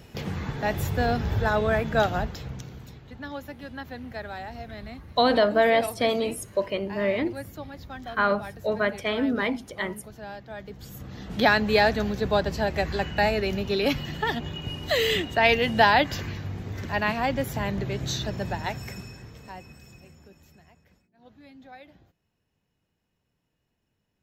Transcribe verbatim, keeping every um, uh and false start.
That's the flower I got. जितना हो सके उतना film करवाया है मैंने. All the various Chinese spoken variants have over time merged and उनको थोड़ा tips ज्ञान दिया जो मुझे बहुत अच्छा लगता है देने के लिए. So I did that and I had a sandwich at the back. Had a good snack. I hope you enjoyed.